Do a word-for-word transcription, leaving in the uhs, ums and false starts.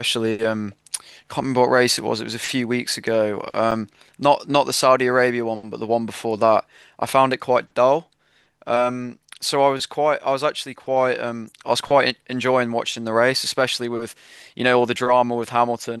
especially um, can't remember what race it was. It was a few weeks ago. Um, not not the Saudi Arabia one, but the one before that. I found it quite dull. Um, so I was quite, I was actually quite, um, I was quite en- enjoying watching the race, especially with, you know, all the drama with Hamilton